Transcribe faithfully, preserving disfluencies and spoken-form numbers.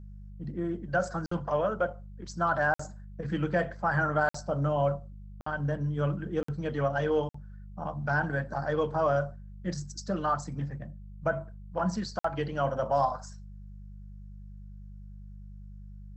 It, it does consume power, but it's not as, if you look at five hundred watts per node, and then you're, you're looking at your I O uh, bandwidth, I O power, it's still not significant. But once you start getting out of the box,